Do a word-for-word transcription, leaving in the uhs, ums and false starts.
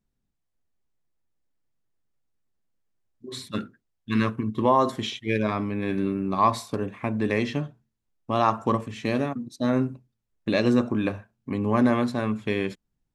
بص، أنا كنت بقعد في الشارع من العصر لحد العشاء، بلعب كورة في الشارع مثلا في الأجازة كلها، من وأنا مثلا في